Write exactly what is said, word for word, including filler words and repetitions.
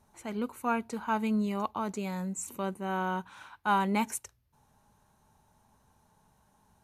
So I look forward to having your audience for the uh, next